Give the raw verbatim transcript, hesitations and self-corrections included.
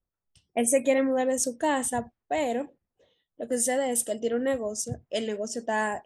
Él se quiere mudar de su casa, pero lo que sucede es que él tiene un negocio, el negocio está